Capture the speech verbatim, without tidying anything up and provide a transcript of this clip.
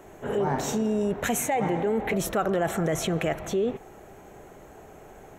qui précède donc l'histoire de la Fondation Cartier.